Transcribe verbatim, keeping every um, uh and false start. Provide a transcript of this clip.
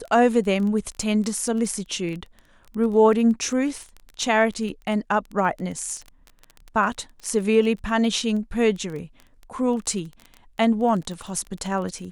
looked over them with tender solicitude, rewarding truth, charity, and uprightness, but severely punishing perjury, cruelty, and want of hospitality.